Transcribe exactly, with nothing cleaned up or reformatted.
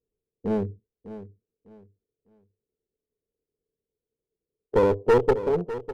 إمم، إمم، إمم، إمم. تلتاشر سَنة؟